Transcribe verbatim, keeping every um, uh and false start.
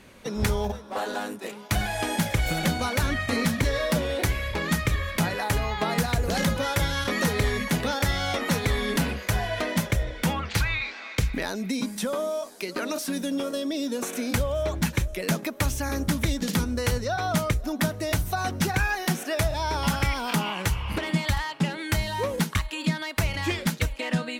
No, pa'lante. Dale pa'lante, yeah. Bailalo, bailalo. Dale pa'lante, pa'lante. Me han dicho que yo no soy dueño de mi destino, que lo que pasa en tu vida es plan de Dios. Nunca te falla, es real. Prende la candela, uh. aquí ya no hay pena. Yeah. Yo quiero vivir